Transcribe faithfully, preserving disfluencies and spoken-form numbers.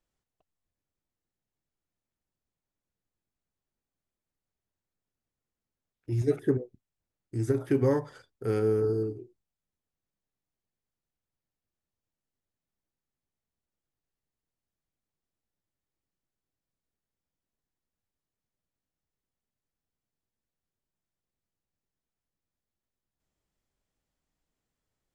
Exactement. Exactement. Euh,